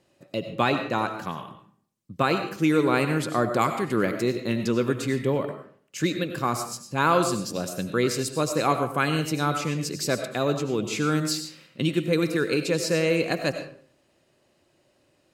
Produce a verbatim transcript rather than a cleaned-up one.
at Byte dot com. Byte clear liners are doctor-directed and delivered to your door. Treatment costs thousands less than braces, plus they offer financing options, accept eligible insurance, and you can pay with your H S A, F S A.